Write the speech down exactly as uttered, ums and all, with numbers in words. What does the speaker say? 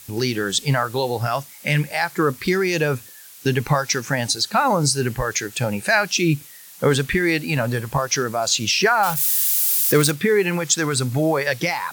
leaders in our global health. And after a period of the departure of Francis Collins, the departure of Tony Fauci, there was a period, you know, the departure of Ashish Jha, there was a period in which there was a void, a gap